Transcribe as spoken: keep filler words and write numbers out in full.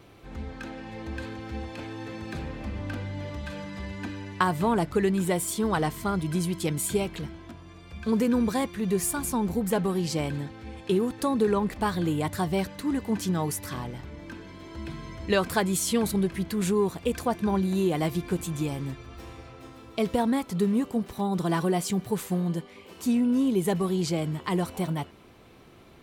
Avant la colonisation à la fin du dix-huitième siècle, on dénombrait plus de cinq cents groupes aborigènes et autant de langues parlées à travers tout le continent austral. Leurs traditions sont depuis toujours étroitement liées à la vie quotidienne. Elles permettent de mieux comprendre la relation profonde qui unit les aborigènes à leur terre natale.